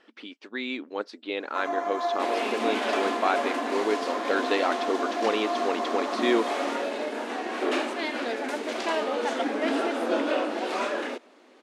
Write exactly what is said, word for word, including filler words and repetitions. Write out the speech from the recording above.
P three. Once again, I'm your host, Thomas Kinley, joined by Ben Horowitz on Thursday, October twentieth, twenty twenty-two.